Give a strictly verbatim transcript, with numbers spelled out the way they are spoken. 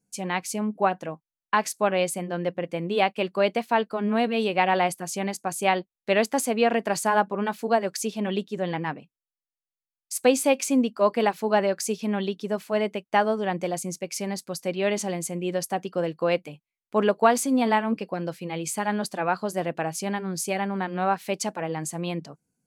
Axiom cuatro. Axpores, en donde pretendía que el cohete Falcon nueve llegara a la estación espacial, pero esta se vio retrasada por una fuga de oxígeno líquido en la nave. SpaceX indicó que la fuga de oxígeno líquido fue detectado durante las inspecciones posteriores al encendido estático del cohete, por lo cual señalaron que cuando finalizaran los trabajos de reparación anunciaran una nueva fecha para el lanzamiento.